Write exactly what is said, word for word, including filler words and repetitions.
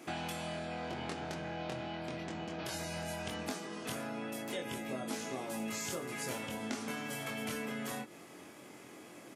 Everybody's wrong sometime.